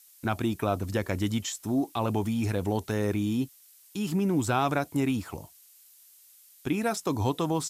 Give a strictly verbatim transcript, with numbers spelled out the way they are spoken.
Napríklad vďaka dedičstvu alebo výhre v lotérii ich minú závratne rýchlo. Prírastok hotovosti